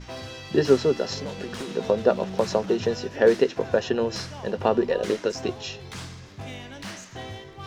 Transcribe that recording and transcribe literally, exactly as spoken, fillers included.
This also does not preclude the conduct of consultations with heritage professionals and the public at a later stage.